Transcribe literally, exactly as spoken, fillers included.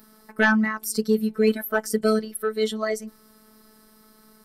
background maps to give you greater flexibility for visualizing.